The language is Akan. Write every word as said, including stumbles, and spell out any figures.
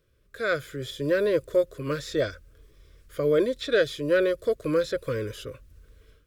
Kaa firi Sunyane kɔ Kumasi a, fa w'ani kyerɛ Sunyane kɔ Kumasi kwan no so.